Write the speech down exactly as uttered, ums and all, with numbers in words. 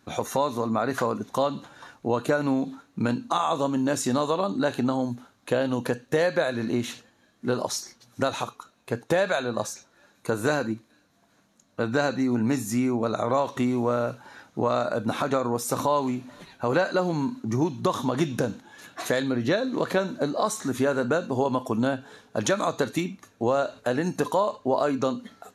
الحفاظ والمعرفة والإتقان، وكانوا من أعظم الناس نظرا، لكنهم كانوا كالتابع للإيش؟ للأصل. ده الحق، كالتابع للأصل، كالذهبي الذهبي والمزي والعراقي و... وابن حجر والسخاوي. هؤلاء لهم جهود ضخمة جدا في علم الرجال، وكان الأصل في هذا الباب هو ما قلناه: الجمع والترتيب والانتقاء، وأيضا